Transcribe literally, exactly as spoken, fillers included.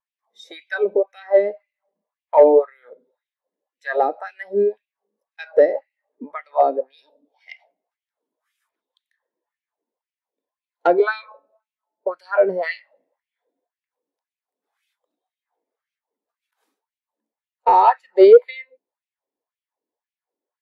शीतल होता है और जलाता नहीं, अतः बड़वाग्नि है। अगला उदाहरण है आज देख